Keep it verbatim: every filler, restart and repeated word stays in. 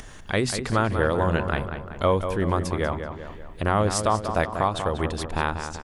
I used to come out here alone at night, oh, three months ago, and I always stopped at that crossroad we just passed.